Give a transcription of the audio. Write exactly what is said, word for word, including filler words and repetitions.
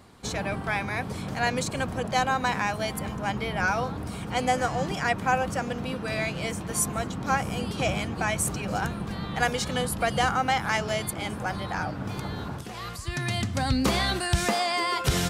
Shadow primer, and I'm just going to put that on my eyelids and blend it out. And then the only eye product I'm going to be wearing is the Smudge Pot and Kitten by Stila. And I'm just going to spread that on my eyelids and blend it out. Remember it.